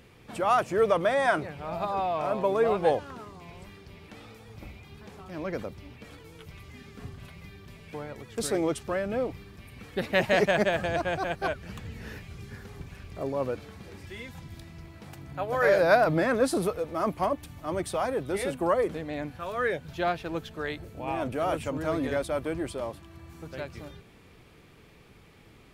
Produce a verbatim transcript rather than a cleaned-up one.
Josh, you're the man. Oh, unbelievable. Man, look at the. Boy, it looks this great. Thing looks brand new. I love it. Steve, how are you? Yeah, man, this is, I'm pumped. I'm excited. This yeah. is great. Hey, man. How are you? Josh, it looks great. Wow. Man, Josh, I'm really telling good. you guys outdid yourselves. Looks Thank excellent. You.